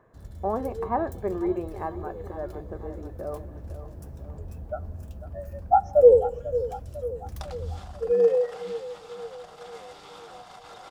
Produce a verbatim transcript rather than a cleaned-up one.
Only thing, I haven't been reading as much because I've been so busy, so... Pássaro, pássaro, pássaro, pássaro.